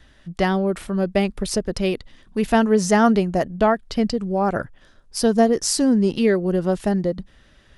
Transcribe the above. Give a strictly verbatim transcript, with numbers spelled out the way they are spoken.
Downward from a bank precipitate, we found resounding that dark-tinted water, so that it soon the ear would have offended.